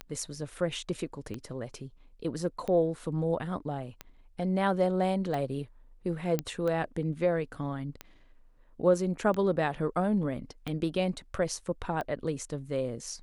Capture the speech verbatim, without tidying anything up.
This was a fresh difficulty to Letty. It was a call for more outlay, and now their landlady, who had throughout been very kind, was in trouble about her own rent and began to press for part at least of theirs.